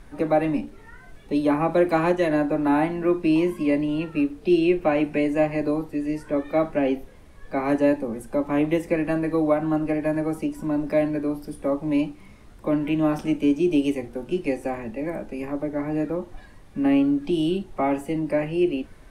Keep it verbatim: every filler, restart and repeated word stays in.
के बारे में। तो यहाँ पर कहा जाए ना तो नाइन रुपीज़ यानी फिफ्टी फाइव पैसा है दोस्त इस स्टॉक का प्राइस कहा जाए तो। इसका फाइव डेज का रिटर्न देखो, वन मंथ का रिटर्न देखो, सिक्स मंथ का एंड दोस्त स्टॉक में कंटिन्यूसली तेजी देख ही सकते हो कि कैसा है, ठीक है। तो यहाँ पर कहा जाए तो नाइन्टी परसेंट का ही